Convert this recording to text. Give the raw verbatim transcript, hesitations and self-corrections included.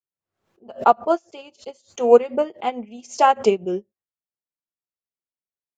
The upper stage is storable and restartable.